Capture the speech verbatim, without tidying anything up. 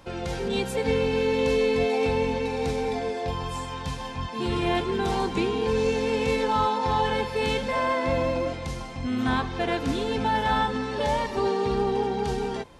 Nic víc, jednu bílou orchidej na prvním randevu.